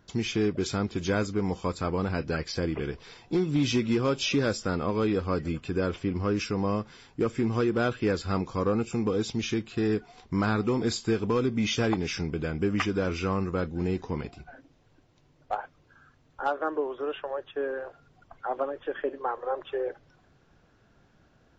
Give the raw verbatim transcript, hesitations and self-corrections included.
میشه به سمت جذب مخاطبان حد اکثری بره. این ویژگی ها چی هستن آقای هادی که در فیلم های شما یا فیلم های برخی از همکارانتون باعث میشه که مردم استقبال بیشتری نشون بدن به ویژه در ژانر و گونه کمدی؟ عرضم به حضور شما که اولا که خیلی ممنونم که